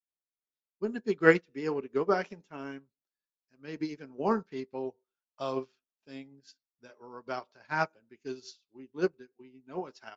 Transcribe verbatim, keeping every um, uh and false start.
Wouldn't it be great to be able to go back in time and maybe even warn people of things that were about to happen because we lived it, we know what's happening.